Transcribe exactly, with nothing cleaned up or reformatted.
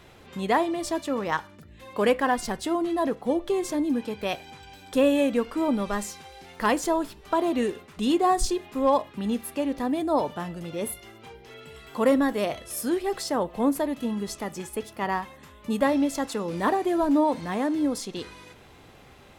に代目社長やこれから社長になる後継者に向けて経営力を伸ばし、会社を引っ張れるリーダーシップを身につけるための番組です。これまで数百社をコンサルティングした実績からに代目社長ならではの悩みを知り、